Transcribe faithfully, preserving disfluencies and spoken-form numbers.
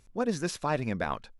What is this fighting about?